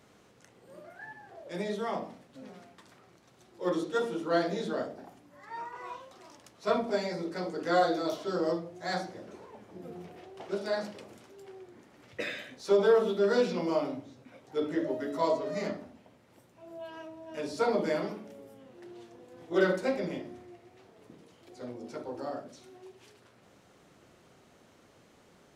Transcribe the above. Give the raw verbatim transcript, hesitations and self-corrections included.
And he's wrong. Or the scripture's right and he's right. Some things that come to God you're not sure of, ask him. Just ask him. So there was a division among the people because of him. And some of them would have taken him. Some of the temple guards.